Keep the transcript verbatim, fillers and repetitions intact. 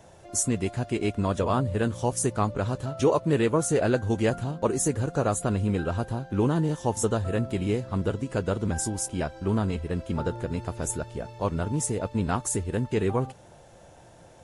उसने देखा कि एक नौजवान हिरन खौफ से कांप रहा था, जो अपने रेवड़ से अलग हो गया था और इसे घर का रास्ता नहीं मिल रहा था। लूना ने खौफजदा हिरन के लिए हमदर्दी का दर्द महसूस किया। लूना ने हिरन की मदद करने का फैसला किया और नरमी से अपनी नाक से हिरन के रेवड़